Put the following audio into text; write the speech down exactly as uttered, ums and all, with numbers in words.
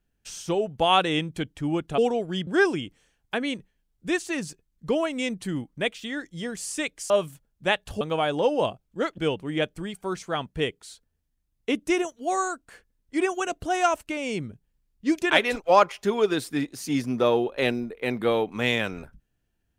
so bought into Tua. Total re- Really, I mean, this is going into next year, year six of that Tagovailoa build where you had three first-round picks. It didn't work. You didn't win a playoff game. You didn't. I didn't watch Tua this season, though, and and go, man,